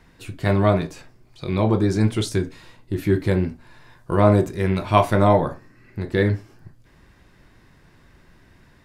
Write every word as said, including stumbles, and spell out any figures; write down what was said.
you can run it. So nobody is interested if you can run it in half an hour, okay?